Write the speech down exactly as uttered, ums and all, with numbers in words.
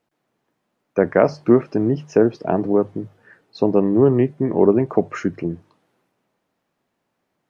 Der Gast durfte nicht selbst antworten, sondern nur nicken oder den Kopf schütteln.